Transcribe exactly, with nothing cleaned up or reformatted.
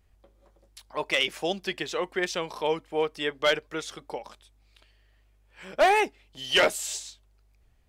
Oké, okay, vond ik is ook weer zo'n groot woord. Die heb ik bij de Plus gekocht. Hé, hey, yes!